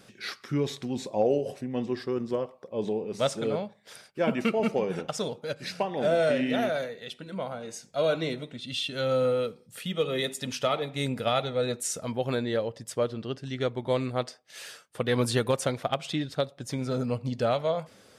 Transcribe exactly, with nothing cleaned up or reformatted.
spürst du es auch, wie man so schön sagt. Also es, Was genau? Äh, ja, die Vorfreude. Ach so. Die Spannung. Äh, die ja, ich bin immer heiß. Aber nee, wirklich, ich äh, fiebere jetzt dem Start entgegen, gerade weil jetzt am Wochenende ja auch die zweite und dritte Liga begonnen hat, von der man sich ja Gott sei Dank verabschiedet hat, beziehungsweise noch nie da war.